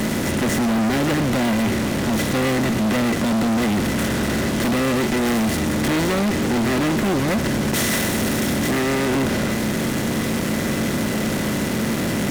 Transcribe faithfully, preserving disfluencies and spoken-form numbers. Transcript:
This is another day, the third day of the week. Today is Tuesday, we're heading to work, and